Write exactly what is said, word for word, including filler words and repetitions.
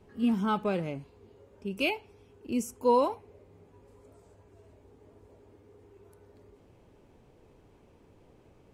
यहां पर है, ठीक है। इसको